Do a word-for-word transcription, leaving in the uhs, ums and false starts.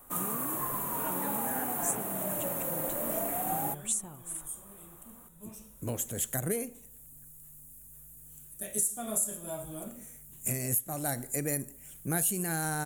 Bost eskarri. Ez pala zer da, Juan? Ez pala, eben, masina...